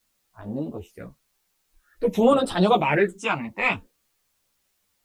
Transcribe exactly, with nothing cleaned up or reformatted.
않는 것이죠. 또 부모는 자녀가 말을 듣지 않을 때